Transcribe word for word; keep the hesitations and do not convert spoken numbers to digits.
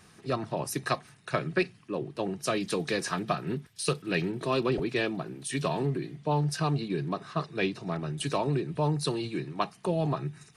任何涉及強迫勞動製造嘅產品。率領該委員會嘅民主黨聯邦參議員麥克利同埋民主黨聯邦眾議員麥戈文